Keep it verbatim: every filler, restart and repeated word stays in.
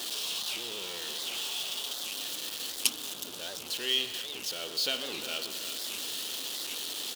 two thousand three, two thousand seven, two thousand